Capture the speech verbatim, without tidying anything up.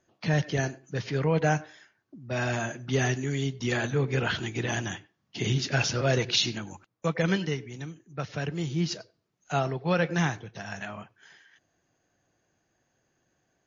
کاتیان بە فیڕۆدا بە بیانووی دیالۆگی ڕەخنەگرانە کە هیچ ئاسەوارێکیشی نەبوو. وەکە من دەیبینم بە فەرمی هیچ ئاڵوگۆرێک نهاتۆتە ئاراوە.